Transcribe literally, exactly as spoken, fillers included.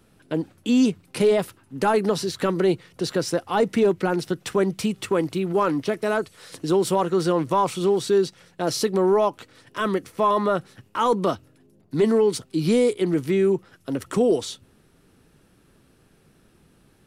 and E K F Diagnostics Company discuss their I P O plans for twenty twenty-one. Check that out. There's also articles on Vast Resources, uh, Sigma Rock, Amrit Pharma, Alba Minerals, Year in Review, and of course,